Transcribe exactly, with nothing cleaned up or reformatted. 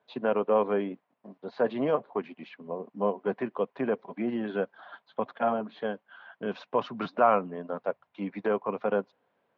narodowej w zasadzie nie obchodziliśmy. Mogę tylko tyle powiedzieć, że spotkałem się w sposób zdalny na takiej wideokonferencji